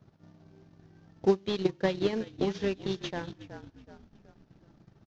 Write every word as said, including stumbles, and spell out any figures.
купили кайен у жекича